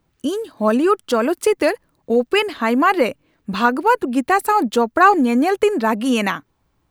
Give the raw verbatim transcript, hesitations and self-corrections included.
ᱤᱧ ᱦᱚᱞᱤᱣᱩᱰ ᱪᱚᱞᱚᱛ ᱪᱤᱛᱟᱹᱨ "ᱳᱯᱮᱱᱦᱟᱭᱢᱟᱨ" ᱨᱮ ᱵᱷᱟᱜᱽᱵᱟᱫ ᱜᱤᱛᱟ ᱥᱟᱣ ᱡᱚᱯᱲᱟᱣ ᱧᱮᱧᱮᱞ ᱛᱮᱧ ᱨᱟᱹᱜᱤ ᱮᱱᱟ ᱾